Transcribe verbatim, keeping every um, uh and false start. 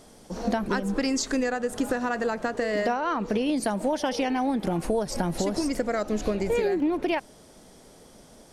Da. Ați prins și când era deschisă hala de lactate? Da, am prins, am fost și așa înăuntru, am fost, am fost. Și cum vi se păreau atunci condițiile? Nu prea.